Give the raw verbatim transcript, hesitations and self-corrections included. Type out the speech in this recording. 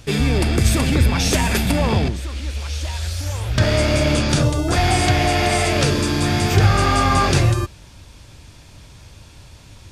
So here's my shattered throne. Take away, coming.